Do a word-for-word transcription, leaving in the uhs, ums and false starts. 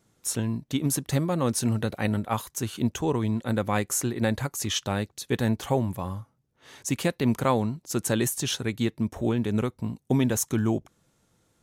Die im September neunzehnhunderteinundachtzig in Toruin an der Weichsel in ein Taxi steigt, wird ein Traum wahr. Sie kehrt dem grauen, sozialistisch regierten Polen den Rücken, um in das gelobte